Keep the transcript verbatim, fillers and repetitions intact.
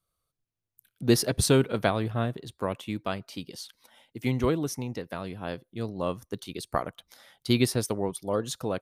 This episode of Value Hive is brought to you by Tegus. If you enjoy listening to Value Hive, you'll love the Tegus product. Tegus has the world's largest collection